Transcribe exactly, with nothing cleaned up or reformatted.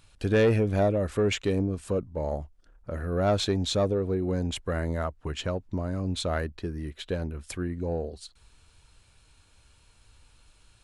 Today have had our first game of football. A harassing southerly wind sprang up, which helped my own side to the extent of three goals.